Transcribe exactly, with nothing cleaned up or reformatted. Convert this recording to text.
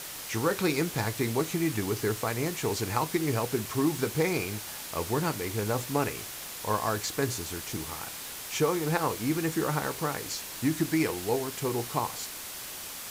directly impacting what can you do with their financials and how can you help improve the pain of we're not making enough money or our expenses are too high. Showing them how, even if you're a higher price, you could be a lower total cost.